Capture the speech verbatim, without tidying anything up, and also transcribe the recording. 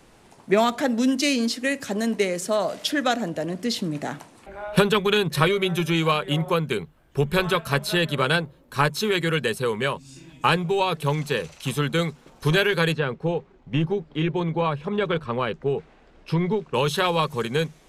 명확한 문제인식을 갖는 데에서 출발한다는 뜻입니다. 현 정부는 자유민주주의와 인권 등 보편적 가치에 기반한 가치 외교를 내세우며 안보와 경제, 기술 등 분야를 가리지 않고 미국, 일본과 협력을 강화했고 중국, 러시아와 거리는